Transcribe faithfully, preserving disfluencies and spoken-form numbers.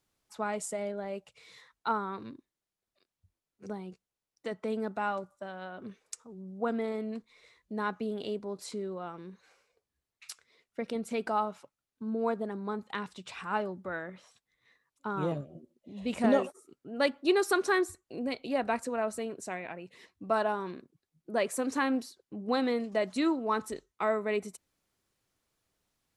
That's why I say like, um, like the thing about the women not being able to um, freaking take off more than a month after childbirth. Um, yeah. Because no. like, you know, sometimes, yeah, back to what I was saying. Sorry, Adi. But um, like sometimes women that do want to are ready to